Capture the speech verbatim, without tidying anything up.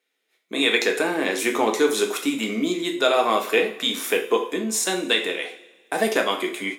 Mais avec le temps, ce vieux compte-là vous a coûté des milliers de dollars en frais, puis vous ne faites pas une scène d'intérêt. Avec la banque Q,